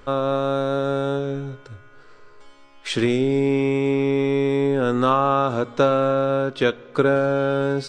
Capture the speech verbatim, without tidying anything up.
श्री अनाहत चक्र